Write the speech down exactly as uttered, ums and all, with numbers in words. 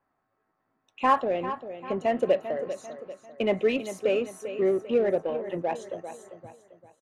Catherine, Catherine contented at first, in a brief space grew irritable and restless.